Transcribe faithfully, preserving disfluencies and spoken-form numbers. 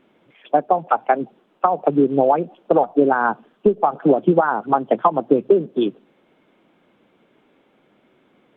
และต้องผลักกันเข้าพยุงน้อยตลอดเวลาด้วยความกลัวที่ว่ามันจะเข้ามาเกิดขึ้นอีก